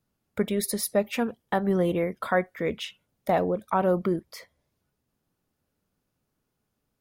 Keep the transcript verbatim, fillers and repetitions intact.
produced a Spectrum emulator cartridge that would auto-boot.